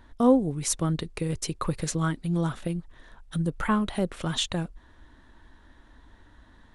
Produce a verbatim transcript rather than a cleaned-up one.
"Oh," responded Gertie, quick as lightning, laughing, and the proud head flashed out.